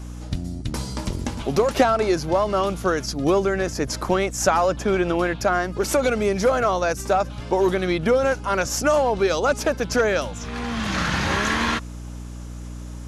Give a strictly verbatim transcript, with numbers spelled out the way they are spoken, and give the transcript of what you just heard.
Well, Door County is well known for its wilderness, its quaint solitude in the wintertime. We're still going to be enjoying all that stuff, but we're going to be doing it on a snowmobile. Let's hit the trails.